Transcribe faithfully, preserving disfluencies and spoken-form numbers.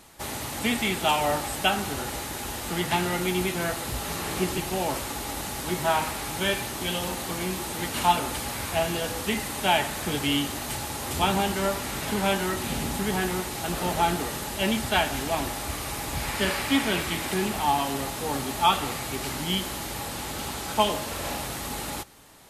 This is our standard three hundred millimeter P C board. We have red, yellow, green, three colors, and uh, this size could be one hundred, two hundred, three hundred, and four hundred, any size you want. The difference between our board with others is we coat